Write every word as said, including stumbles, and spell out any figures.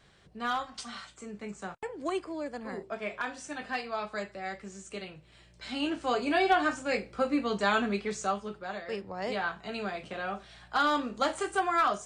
No, didn't think so. I'm way cooler than her. Ooh, okay, I'm just gonna cut you off right there because it's getting painful. You know you don't have to like put people down to make yourself look better. Wait, what? Yeah, anyway, kiddo. Um, let's sit somewhere else.